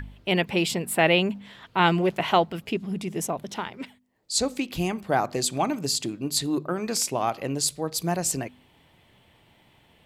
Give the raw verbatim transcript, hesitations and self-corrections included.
in a patient setting um, with the help of people who do this all the time. Sophie Kamprout is one of the students who earned a slot in the sports medicine.